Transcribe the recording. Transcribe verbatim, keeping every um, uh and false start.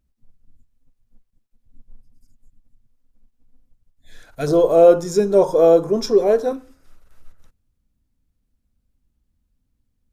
Also, äh, die sind noch äh, Grundschulalter?